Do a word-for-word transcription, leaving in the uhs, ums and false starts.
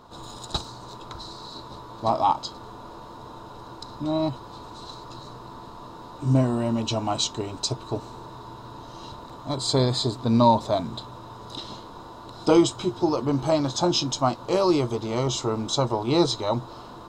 Like that. No. Mirror image on my screen, typical. Let's say this is the north end. Those people that have been paying attention to my earlier videos from several years ago